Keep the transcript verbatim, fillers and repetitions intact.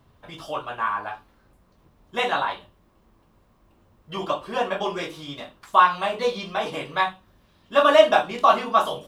มีโทนมานานแล้วเล่นอะไรอยู่กับเพื่อนไหมบนเวทีเนี่ยฟังไหมได้ยินไหมเห็นไหมแล้วมาเล่นแบบนี้ตอนที่กูมาส่ง